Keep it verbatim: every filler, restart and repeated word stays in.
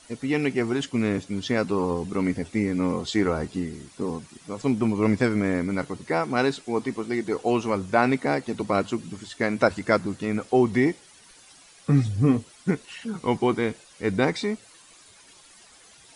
πηγαίνουν και βρίσκουν στην ουσία το προμηθευτή ενός ήρωα εκεί, το, το, αυτό που τον προμηθεύει με, με ναρκωτικά. Μ' αρέσει που ο τύπος λέγεται Oswald Danica και το παρατσούκι του φυσικά είναι τα αρχικά του και είναι ο ντι. Οπότε εντάξει.